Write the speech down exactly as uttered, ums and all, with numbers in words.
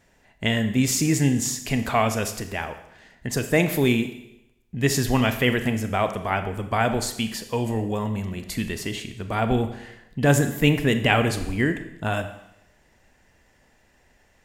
And these seasons can cause us to doubt. And so thankfully, this is one of my favorite things about the Bible. The Bible speaks overwhelmingly to this issue. The Bible doesn't think that doubt is weird. Uh,